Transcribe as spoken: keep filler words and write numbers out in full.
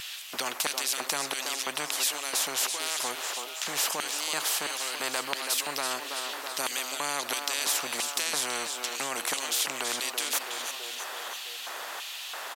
Dans le cadre des internes de niveau deux qui sont là ce soir, plus revenir sur l'élaboration d'un, d'un mémoire de D E S ou d'une thèse, nous en l'occurrence les deux.